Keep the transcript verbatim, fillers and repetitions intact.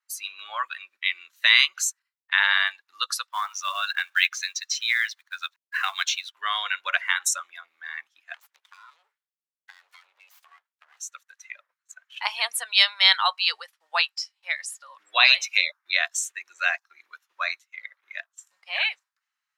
Simorgh in, in thanks, and looks upon Zal and breaks into tears because of how much he's grown and what a handsome young man he has become. And then we start the rest of the tale, essentially. A handsome young man, albeit with white hair still. White right? hair, yes, exactly, with white hair, yes. Okay.